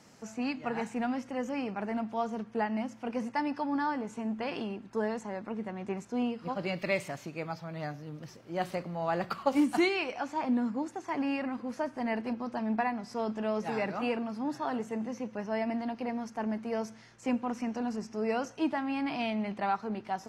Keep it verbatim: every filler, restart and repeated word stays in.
Sí, ¿ya? Porque si no me estreso y aparte no puedo hacer planes, porque así también como un adolescente, y tú debes saber porque también tienes tu hijo. Mi hijo tiene trece, así que más o menos ya, ya sé cómo va la cosa. Sí, o sea, nos gusta salir, nos gusta tener tiempo también para nosotros, claro. divertirnos. Somos adolescentes y pues obviamente no queremos estar metidos cien por ciento en los estudios y también en el trabajo, en mi caso.